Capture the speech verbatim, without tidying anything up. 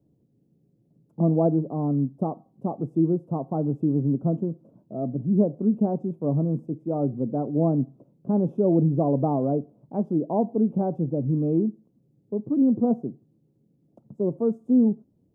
on wide on top top receivers, top five receivers in the country. Uh, but he had three catches for one hundred six yards, but that one kind of showed what he's all about, right? Actually, all three catches that he made were pretty impressive. So the first two